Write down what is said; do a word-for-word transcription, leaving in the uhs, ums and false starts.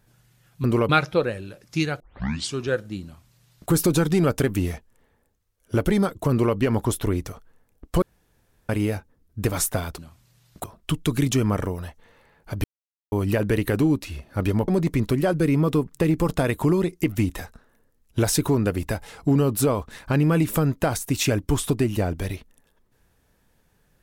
Martorell tira il suo giardino. Questo giardino ha tre vie. La prima quando lo abbiamo costruito. Poi Maria, devastato. Tutto grigio e marrone. Abbiamo gli alberi caduti. Abbiamo dipinto gli alberi in modo da riportare colore e vita. La seconda vita, uno zoo, animali fantastici al posto degli alberi.